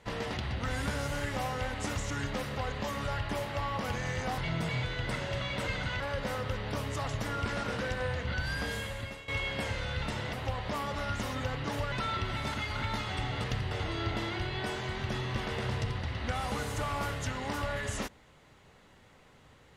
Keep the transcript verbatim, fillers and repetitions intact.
Reliving our ancestry, the frightful lack of harmony. And their victims are still here today. Forefathers who led the way. Now it's time to erase.